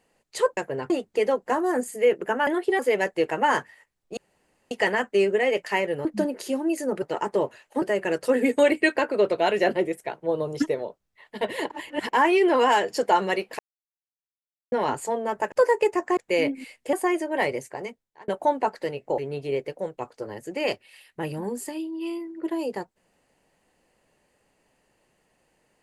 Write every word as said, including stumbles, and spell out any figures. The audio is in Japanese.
ちょっと高くないけど、我慢すれば、我慢の避難すればっていうか、まあ、いいかなっていうぐらいで買えるの。本当に清水の部と、あと、本体から飛び降りる覚悟とかあるじゃないですか、ものにしても。ああいうのは、ちょっとあんまり買うのは、そんな高い。ちょっとだけ高くて、手サイズぐらいですかね。あの、コンパクトにこう、握れてコンパクトなやつで、まあ、よんせんえんぐらいだった。